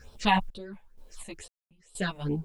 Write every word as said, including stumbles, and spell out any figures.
Chapter sixty-seven.